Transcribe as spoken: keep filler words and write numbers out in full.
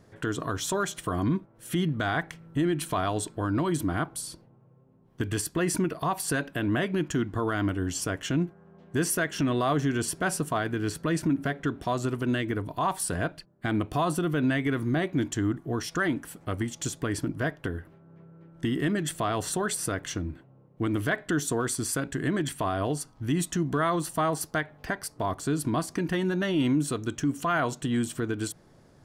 are sourced from feedback, image files, or noise maps, the displacement, offset, and magnitude parameters section. This section allows you to specify the displacement vector positive and negative offset and the positive and negative magnitude or strength of each displacement vector. The image file source section. When the vector source is set to image files, these two browse file spec text boxes must contain the names of the two files to use for the display.